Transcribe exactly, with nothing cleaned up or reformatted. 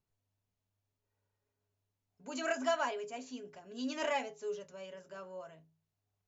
будем разговаривать, афинка, мне не нравятся уже твои разговоры.